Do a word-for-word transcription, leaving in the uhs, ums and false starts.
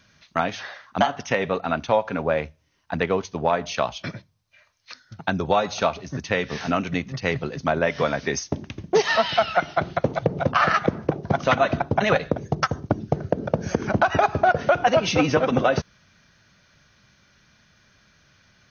right? I'm at the table and I'm talking away, and they go to the wide shot. And the wide shot is the table, and underneath the table is my leg going like this. So I'm like, anyway, I think you should ease up on the life.